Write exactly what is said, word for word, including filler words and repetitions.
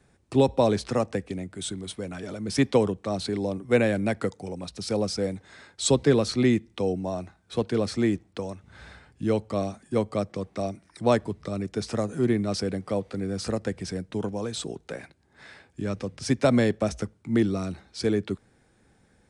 globaali strateginen kysymys Venäjälle. Me sitoudutaan silloin Venäjän näkökulmasta sellaiseen sotilasliittoumaan, sotilasliittoon, joka, joka tota, vaikuttaa niiden stra- ydinaseiden kautta niiden strategiseen turvallisuuteen. Ja tota, sitä me ei päästä millään selitykseen.